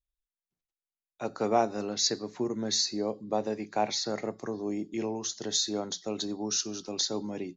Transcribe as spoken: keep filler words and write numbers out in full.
Acabada la seva formació va dedicar-se a reproduir il·lustracions dels dibuixos del seu marit.